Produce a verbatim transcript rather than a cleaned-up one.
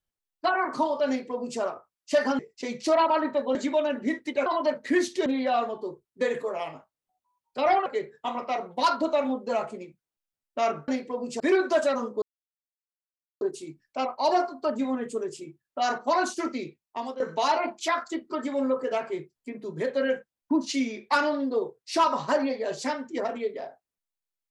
কারোর ক্ষমতা নেই প্রভু ছাড়া। সেখানে সেই চোরাবালিতে জীবনের ভিত্তিটা আমাদের খ্রিস্টে নিয়ে যাওয়ার মতো বের করে আনা, কারণ আমরা তার বাধ্যতার মধ্যে রাখিনি, তার প্রভু বিরুদ্ধাচরণ করেছি, তার অবাধ্যতা জীবনে চলেছি, তার ফলশ্রুতি আমাদের বাইরের চাকচিক্য জীবন লোকে দেখে, কিন্তু ভেতরের খুশি আনন্দ সব হারিয়ে যায়, শান্তি হারিয়ে যায়।